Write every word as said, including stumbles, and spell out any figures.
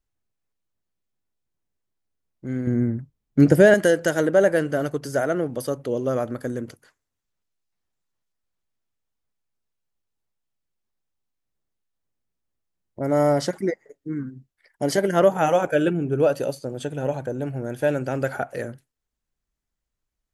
امم انت فعلا، انت انت خلي بالك، انت انا كنت زعلان واتبسطت والله بعد ما كلمتك. انا شكلي مم. انا شكلي هروح هروح اكلمهم دلوقتي اصلا، انا شكلي هروح اكلمهم يعني، فعلا انت عندك حق يعني.